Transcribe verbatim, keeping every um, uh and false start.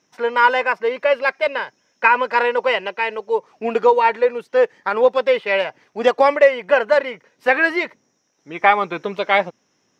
असलं नालायक असलं विकायच लागते ना, काम करायला नको यांना, काय नको, उंडगं वाढले नुसतं आणि ओपते शेळ्या, उद्या कोंबड्या घरदार सगळं जिक. मी काय म्हणतोय तुमचं काय